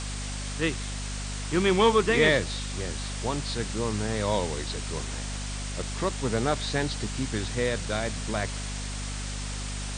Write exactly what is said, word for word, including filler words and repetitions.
Steve, you mean Wilbur Dingus? Yes, yes. Once a gourmet, always a gourmet. A crook with enough sense to keep his hair dyed black.